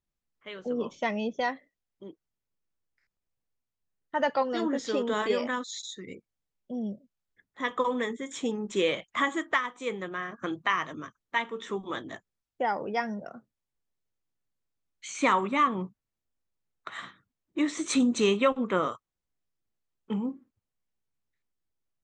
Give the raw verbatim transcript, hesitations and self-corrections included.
还有什么？你想一下，嗯，它的功能是用的时候都清洁。要用到水。嗯，它功能是清洁，它是大件的吗？很大的吗？带不出门的。小样的。小样，又是清洁用的。嗯，